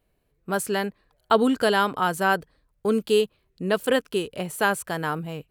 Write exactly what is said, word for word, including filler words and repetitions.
مثلاً ابوالکلام آزاد ان کے نفرت کے احساس کا نام ہے۔